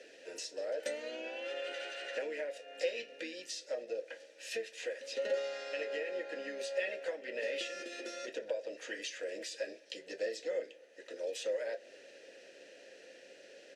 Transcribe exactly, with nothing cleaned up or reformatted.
and slide. Then we have eight beats on the fifth fret. And again, you can use any combination with the bottom three strings and keep the bass going. You can also add